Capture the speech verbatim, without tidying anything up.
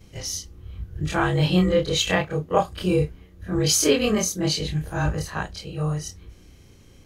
this and trying to hinder, distract or block you from receiving this message from Father's heart to yours.